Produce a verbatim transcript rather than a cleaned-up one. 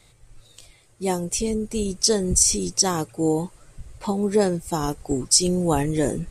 仰天地正气炸锅，烹饪法古今完人。